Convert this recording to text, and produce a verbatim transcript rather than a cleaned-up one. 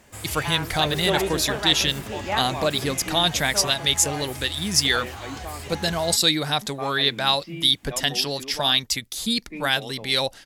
for him coming in. Of course, you're dishing um, Buddy Hield's contract, so that makes it a little bit easier. But then also you have to worry about the potential of trying to keep Bradley Beal